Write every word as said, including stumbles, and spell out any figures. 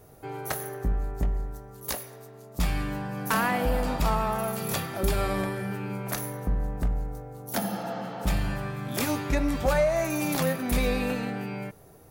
I am all alone. You can play with me.